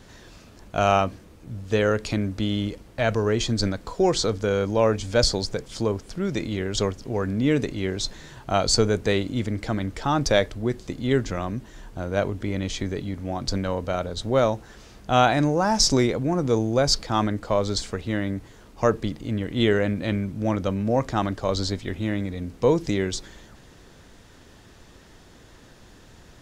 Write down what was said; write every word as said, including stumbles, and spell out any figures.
Uh, there can be aberrations in the course of the large vessels that flow through the ears or, or near the ears, uh, so that they even come in contact with the eardrum. Uh, that would be an issue that you'd want to know about as well. Uh, and lastly, one of the less common causes for hearing heartbeat in your ear, and, and one of the more common causes if you're hearing it in both ears,